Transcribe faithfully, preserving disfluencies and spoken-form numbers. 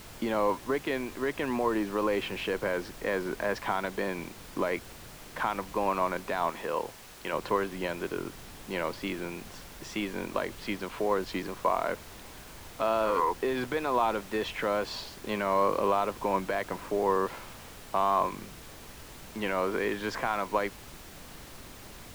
you know, Rick and Rick and Morty's relationship has has has kind of been like kind of going on a downhill, you know, towards the end of the, you know, seasons season like season four and season five. Uh, there's been a lot of distrust, you know, a lot of going back and forth. Um, you know, it's just kind of like